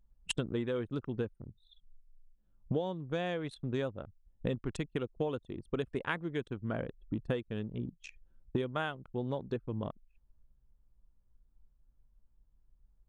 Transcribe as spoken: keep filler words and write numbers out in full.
Unfortunately, there is little difference. One varies from the other in particular qualities, but if the aggregate of merit be taken in each, the amount will not differ much.